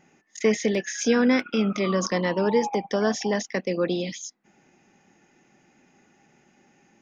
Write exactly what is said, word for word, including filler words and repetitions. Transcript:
Se selecciona entre los ganadores de todas las categorías.